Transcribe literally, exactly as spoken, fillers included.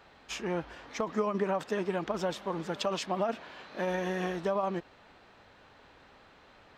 Çok yoğun bir haftaya giren Pazarspor'umuzda çalışmalar devam ediyor.